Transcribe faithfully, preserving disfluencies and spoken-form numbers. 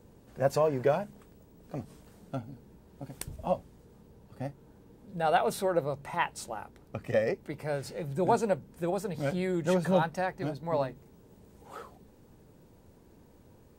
That's all you got? Come on. Uh, okay. Oh, okay. Now that was sort of a pat slap. Okay. Because if there wasn't a there wasn't a huge was contact. No, it was more no. like.